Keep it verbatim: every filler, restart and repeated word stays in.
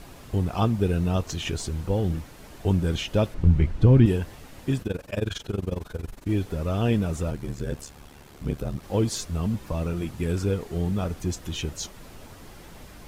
und andere nazische Symbolen und der Stadt von Victoria ist der erste, welcher vierte Reihenasa gesetzt mit einem äußerst farligen und artistischen Zug.